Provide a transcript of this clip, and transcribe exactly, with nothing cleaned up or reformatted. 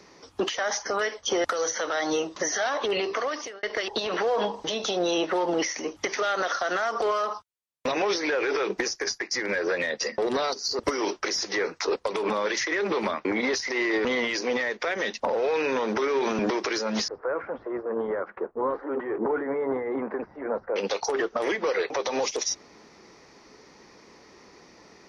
участвовать в голосовании за или против. Это его видение, его мысли. Светлана Ханагуа. На мой взгляд, это бесперспективное занятие. У нас был прецедент подобного референдума. Если не изменяет память, он был, был признан несостоявшимся из-за неявки. У нас люди более-менее интенсивно, скажем так, ходят на выборы, потому что